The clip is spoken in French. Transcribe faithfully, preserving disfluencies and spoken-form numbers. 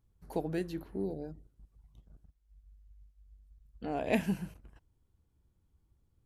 courbé du coup. euh, Ouais.